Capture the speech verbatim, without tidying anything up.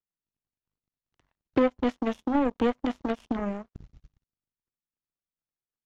Песню смешную, песню смешную.